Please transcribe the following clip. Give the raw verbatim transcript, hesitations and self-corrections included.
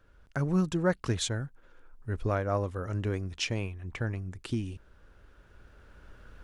"I will directly, sir," replied Oliver, undoing the chain and turning the key.